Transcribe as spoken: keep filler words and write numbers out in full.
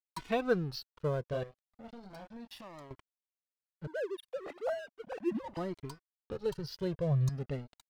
Kevin's birthday. What a lovely child. Wake up, but let us sleep on in the bed.